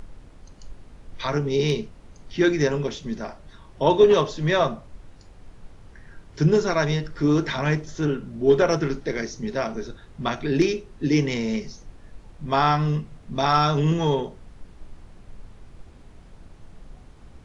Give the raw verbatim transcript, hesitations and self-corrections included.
발음이 기억이 되는 것입니다. 어근이 없으면 듣는 사람이 그 단어의 뜻을 못 알아들을 때가 있습니다. 그래서 마글리리네스, 망, 마응우,